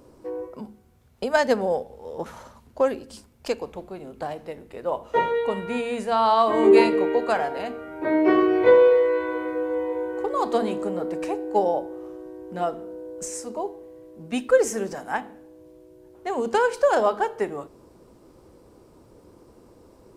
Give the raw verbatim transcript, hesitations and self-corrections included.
今でもこれ結構得意に歌えてるけど、この D 座音源、ここからねこの音に行くのって結構なすごくびっくりするじゃない。でも歌う人は分かってるわけ。